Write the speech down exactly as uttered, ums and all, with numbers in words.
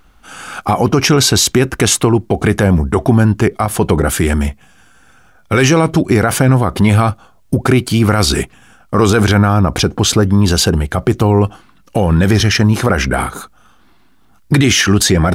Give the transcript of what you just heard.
A otočil se zpět ke stolu pokrytému dokumenty a fotografiemi. Ležela tu i Raffénova kniha Ukrytí vrazy, rozevřená na předposlední ze sedmi kapitol o nevyřešených vraždách. Když Lucie